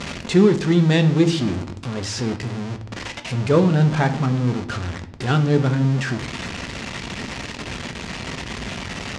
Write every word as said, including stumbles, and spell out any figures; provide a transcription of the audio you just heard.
Two or three men with you, I say to him, can go and unpack my motor car down there behind the tree.